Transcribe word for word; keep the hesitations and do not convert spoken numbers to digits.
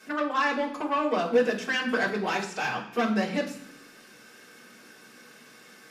A reliable Corolla with a trim for every lifestyle. From the hips